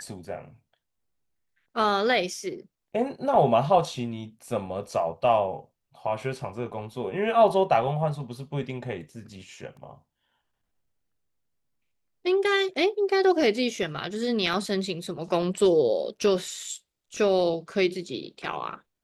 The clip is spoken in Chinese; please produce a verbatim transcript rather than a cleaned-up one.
数这样。呃，类似。哎，那我蛮好奇你怎么找到滑雪场这个工作？因为澳洲打工换宿不是不一定可以自己选吗？应该，哎，应该都可以自己选吧。就是你要申请什么工作，就是就可以自己挑啊。